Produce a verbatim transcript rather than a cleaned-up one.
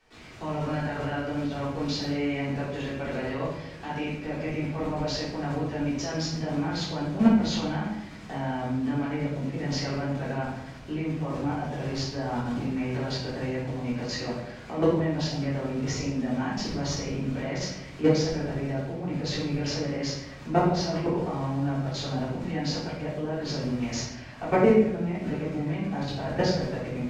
Hola, bona tarda. Doncs el conseller en cap Josep Bargalló ha dit que aquest informe va ser conegut a mitjans de març quan una persona de manera confidencial va entregar l'informe a través de l'e-mail de la Secretaria de Comunicació. El document va ser enviat el vint-i-cinc de maig, va ser imprès i el secretari de Comunicació, Miquel Sellarès, va passar-lo a una persona de confiança perquè l'examinés. A partir d'aquest moment es va descartar aquest informe.